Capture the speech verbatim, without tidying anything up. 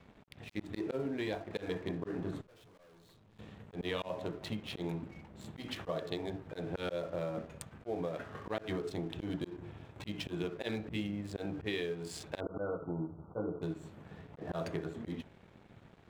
She's the only academic in Britain to specialise in the art of teaching speech writing, and her uh, former graduates included teachers of M Ps and peers and American senators in how to give a speech.